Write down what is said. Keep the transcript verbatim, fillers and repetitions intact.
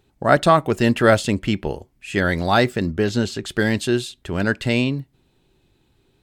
where I talk with interesting people, sharing life and business experiences to entertain,